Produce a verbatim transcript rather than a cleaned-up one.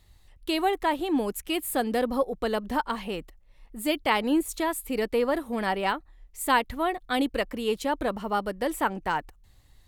केवळ काही मोजकेच संदर्भ उपलब्ध आहेत जे टॅनिन्सच्या स्थिरतेवर होणाऱ्या साठवण आणि प्रक्रियेच्या प्रभावाबद्दल सांगतात.